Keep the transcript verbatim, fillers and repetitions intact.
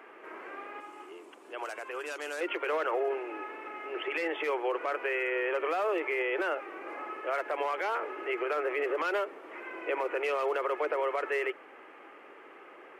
Y, digamos, la categoría también lo ha hecho, pero bueno, hubo un, un silencio por parte del otro lado y que nada, ahora estamos acá disfrutando este fin de semana. Hemos tenido alguna propuesta por parte del equipo